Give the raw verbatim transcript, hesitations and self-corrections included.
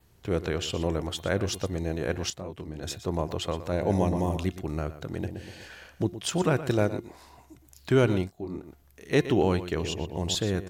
työtä, jossa on olemassa edustaminen ja edustautuminen sit omalta osaltaan ja oman maan lipun näyttäminen. Mutta suurlähettilään työn niin kun etuoikeus on, on se, että